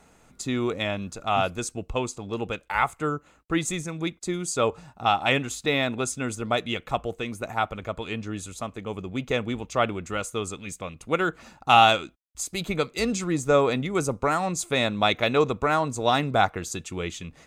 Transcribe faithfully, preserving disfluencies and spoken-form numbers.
two, and uh, this will post a little bit after preseason week two. So uh, I understand, listeners, there might be a couple things that happen, a couple injuries or something over the weekend. We will try to address those, at least on Twitter. Uh, speaking of injuries, though, and you as a Browns fan, Mike, I know the Browns linebacker situation